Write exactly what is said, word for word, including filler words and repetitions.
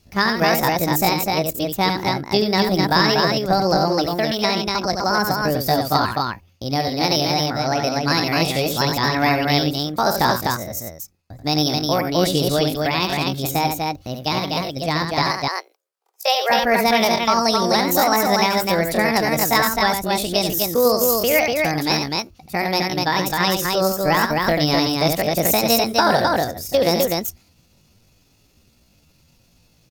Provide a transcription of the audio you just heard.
Congress often says it's become a do-nothing body with a total of only thirty-nine public laws approved so far. He noted many of them related to minor issues like honorary names, post offices. With many important issues waiting for action, he said they've got to get the job done. State Representative Pauline Wenzel has announced the return of the Southwest Michigan School Spirit Tournament. The tournament invites high schools throughout the thirty-ninth district to send in photos of students